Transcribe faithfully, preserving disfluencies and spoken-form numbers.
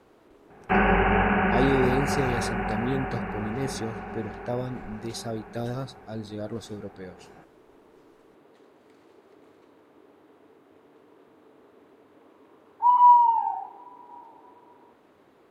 Hay evidencia de asentamientos polinesios, pero estaban deshabitadas al llegar los europeos.